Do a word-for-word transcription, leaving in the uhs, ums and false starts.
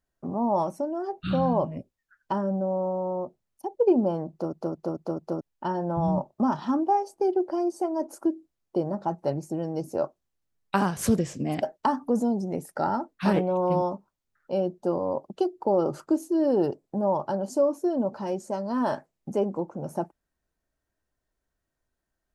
もう、その後、はい。あの、サプリメントと、と、と、と、あうん。の、まあ、販売している会社が作ってなかったりするんですよ。あ、そうですね。あ、ご存知ですか？あはい。えの、えっと、結構複数の、あの少数の会社が全国のサ